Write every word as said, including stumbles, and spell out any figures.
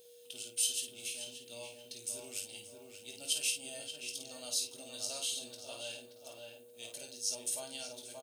którzy przyczynili się do tych wyróżnień. Jednocześnie jest to dla nas ogromny zaszczyt, ale kredyt zaufania, którego